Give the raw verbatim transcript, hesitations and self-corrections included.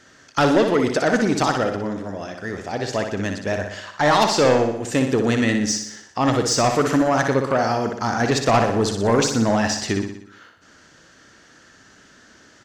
I love what you, t- everything you talked about at the Women's Rumble, I agree with. I just like the men's better. I also think the women's, I don't know if it suffered from a lack of a crowd. I, I just thought it was worse than the last two.